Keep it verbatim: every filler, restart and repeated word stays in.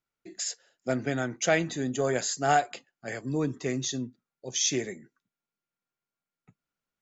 than when I'm trying to enjoy a snack I have no intention of sharing.